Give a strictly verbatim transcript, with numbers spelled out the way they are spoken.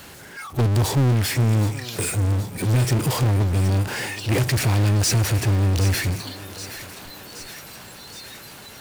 والدخول في الذات الأخرى ربما لأقف على مسافة من ضيفي.